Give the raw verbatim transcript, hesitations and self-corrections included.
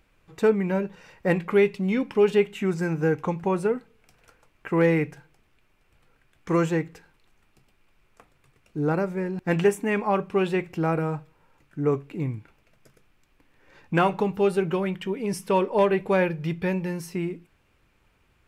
terminal and create new project using the composer. Create project Laravel, and let's name our project Lara Login. Now composer going to install all required dependency